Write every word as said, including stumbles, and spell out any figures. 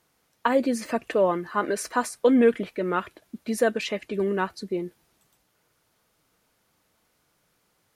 All diese Faktoren haben es fast unmöglich gemacht, dieser Beschäftigung nachzugehen.